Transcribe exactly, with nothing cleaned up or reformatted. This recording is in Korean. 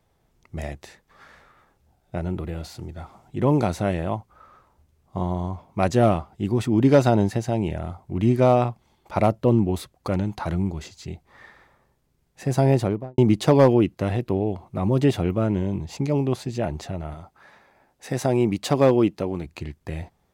Mad라는 노래였습니다. 이런 가사예요. 어, 맞아. 이곳이 우리가 사는 세상이야. 우리가 바랐던 모습과는 다른 곳이지. 세상의 절반이 미쳐가고 있다 해도 나머지 절반은 신경도 쓰지 않잖아. 세상이 미쳐가고 있다고 느낄 때